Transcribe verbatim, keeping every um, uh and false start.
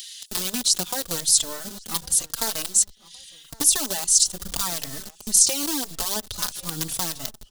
When they reached the hardware store, opposite Codding's, Mister West, the proprietor, was standing on a broad platform in front of it,